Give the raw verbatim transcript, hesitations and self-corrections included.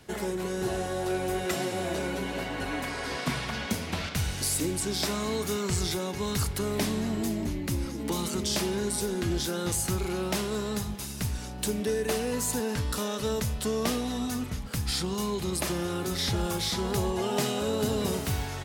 Sensiz жалғыз жабықтым, бақыт жүзін жасырып, түндер есік қағып тұр, жұлдыздар шашылып.